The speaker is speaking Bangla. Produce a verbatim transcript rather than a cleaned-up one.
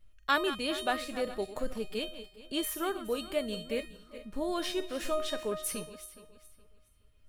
আমি দেশবাসীদের পক্ষ থেকে ইসরোর বৈজ্ঞানিকদের ভূয়সী প্রশংসা করছি।